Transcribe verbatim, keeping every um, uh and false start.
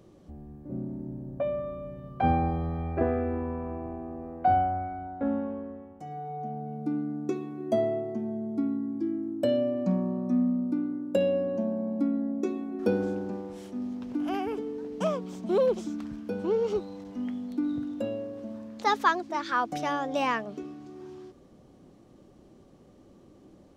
这房子好漂亮。